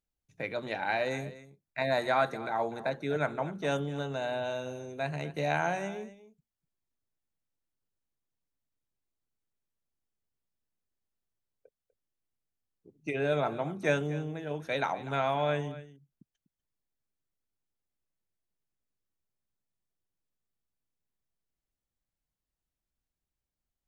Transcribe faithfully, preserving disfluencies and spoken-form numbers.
Thì công nhận, hay là do trận đầu người ta chưa làm nóng chân nên là người ta hay trái. Chưa làm nóng chân, nó vô khởi động thôi.